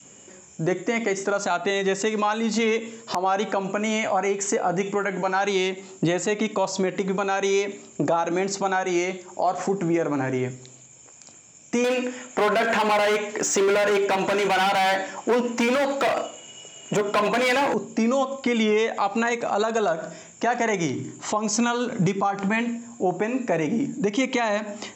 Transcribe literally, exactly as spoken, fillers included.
देखते हैं किस तरह से आते हैं। जैसे कि मान लीजिए हमारी कंपनी है और एक से अधिक प्रोडक्ट बना रही है, जैसे कि कॉस्मेटिक बना रही है, गारमेंट्स बना रही है और फुटवियर बना रही है। तीन प्रोडक्ट हमारा एक सिमिलर एक कंपनी बना रहा है, उन तीनों का जो कंपनी है ना, उन तीनों के लिए अपना एक अलग अलग क्या करेगी, फंक्शनल डिपार्टमेंट ओपन करेगी। देखिए क्या है,